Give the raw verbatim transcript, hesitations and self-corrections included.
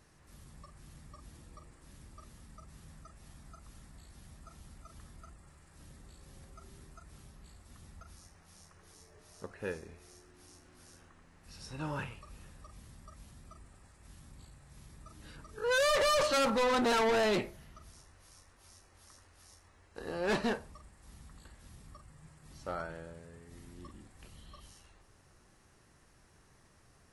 Okay. This is annoying. Stop going that way! Psych.